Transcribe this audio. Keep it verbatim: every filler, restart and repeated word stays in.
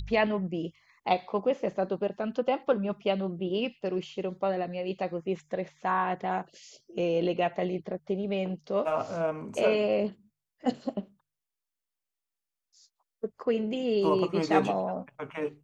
Piano B. Ecco, questo è stato per tanto tempo il mio piano B per uscire un po' dalla mia vita così stressata e legata all'intrattenimento. Ah, ehm, sai, E quindi, sono proprio idee diciamo, geniali perché